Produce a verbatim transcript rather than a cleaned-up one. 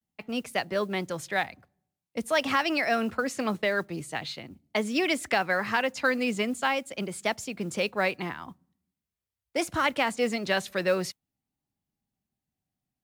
techniques that build mental strength. It's like having your own personal therapy session as you discover how to turn these insights into steps you can take right now. This podcast isn't just for those